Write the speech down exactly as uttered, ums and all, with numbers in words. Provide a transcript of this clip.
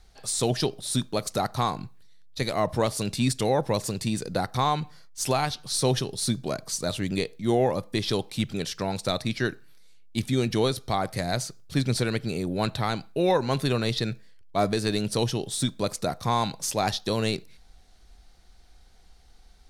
social suplex dot com. Check out our Pro Wrestling Tees store, pro wrestling tees dot com slash social suplex. That's where you can get your official Keeping It Strong style t-shirt. If you enjoy this podcast, please consider making a one-time or monthly donation by visiting social suplex dot com slash donate.